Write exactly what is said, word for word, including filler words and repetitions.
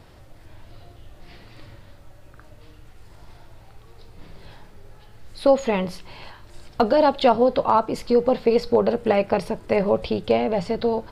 So friends, अगर आप चाहो तो आप इसके ऊपर फेस पाउडर अप्लाई कर सकते हो, ठीक है। वैसे तो